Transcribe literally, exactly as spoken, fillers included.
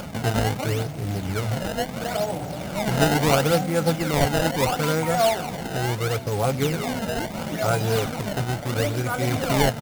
मैंने जो आग्रह किया था कि नौ बजे तो अच्छा रहेगा, वो मेरा सौभाग्य है। आज की लग्जरी की